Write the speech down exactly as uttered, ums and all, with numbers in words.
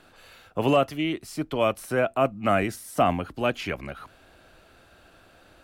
В Латвии ситуация одна из самых плачевных.